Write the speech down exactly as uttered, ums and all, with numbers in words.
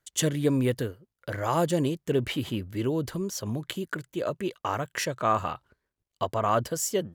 श्चर्यं यत् राजनेतृभिः विरोधं सम्मुखीकृत्य अपि आरक्षकाः अपराधस्य